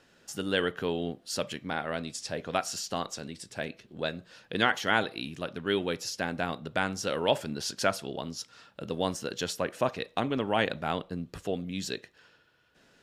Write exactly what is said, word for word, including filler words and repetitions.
the lyrical subject matter I need to take, or that's the stance I need to take, when in actuality, like, the real way to stand out, the bands that are often the successful ones are the ones that are just like, fuck it, I'm going to write about and perform music